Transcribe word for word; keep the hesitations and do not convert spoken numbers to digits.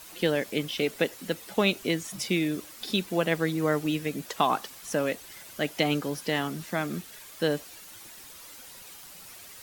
in shape, but the point is to keep whatever you are weaving taut, so it like dangles down from the